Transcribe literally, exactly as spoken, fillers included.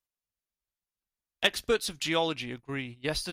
Experts of geology agree yesterday